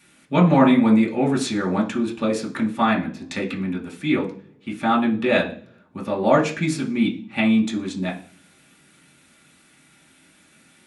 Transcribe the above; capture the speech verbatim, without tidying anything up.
One morning, when the overseer went to his place of confinement to take him into the field, he found him dead, with a large piece of meat hanging to his neck.